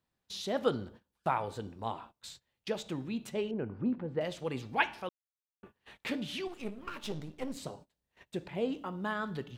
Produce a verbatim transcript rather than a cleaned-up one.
seven thousand marks just to retain and repossess what is rightfully. Can you imagine the insult to pay a man that